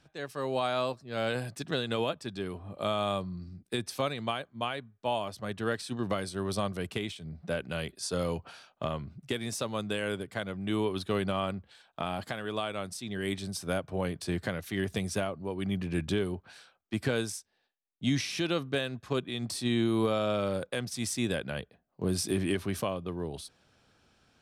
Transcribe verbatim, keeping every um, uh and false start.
there for a while. Uh, didn't really know what to do. Um, it's funny. My my boss, my direct supervisor, was on vacation that night. So um, getting someone there that kind of knew what was going on, uh, kind of relied on senior agents at that point to kind of figure things out and what we needed to do. Because you should have been put into uh, M C C that night, was if, if we followed the rules.